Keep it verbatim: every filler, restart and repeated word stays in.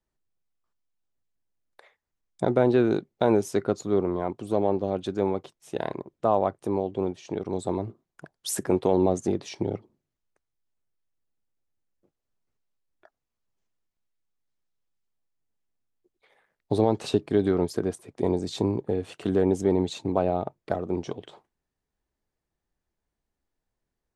Ya bence de ben de size katılıyorum ya. Bu zamanda harcadığım vakit yani daha vaktim olduğunu düşünüyorum o zaman. Sıkıntı olmaz diye düşünüyorum. O zaman teşekkür ediyorum size destekleriniz için. E, fikirleriniz benim için bayağı yardımcı oldu.